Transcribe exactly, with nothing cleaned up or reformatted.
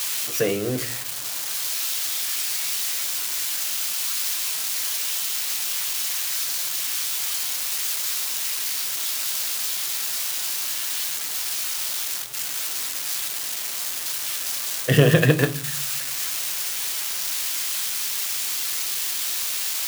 thing.